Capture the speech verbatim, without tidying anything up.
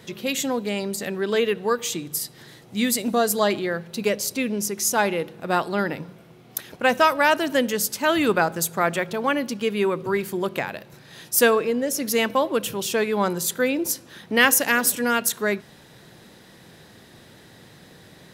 educational games and related worksheets using Buzz Lightyear to get students excited about learning. But I thought rather than just tell you about this project, I wanted to give you a brief look at it. So in this example, which we'll show you on the screens, NASA astronauts Greg